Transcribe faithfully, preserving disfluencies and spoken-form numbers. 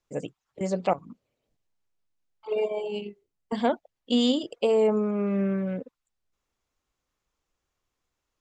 es así, así es el trabajo. Eh, ajá. Y em,